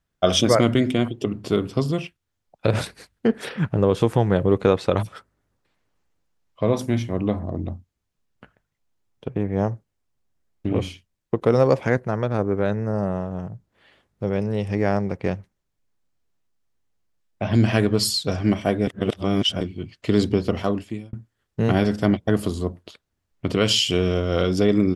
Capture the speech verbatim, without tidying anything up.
علشان اسمها وبعد- بينك يعني كنت بت... بتهزر؟ انا بشوفهم يعملوا كده بصراحة. خلاص ماشي، هقول لها هقول لها. طيب يا عم. بص، ماشي. فكرنا بقى في حاجات نعملها بما ان بما اني هاجي عندك يعني. اهم حاجه، بس اهم حاجه انا مش عايز الكريسبي اللي أنت بحاول فيها. انا امم عايزك تعمل حاجه في الظبط، ما تبقاش آه، زي